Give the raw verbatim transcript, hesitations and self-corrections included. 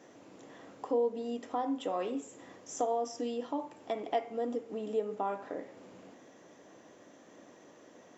Koh Bee Tuan Joyce, Saw Swee Hock and Edmund William Barker.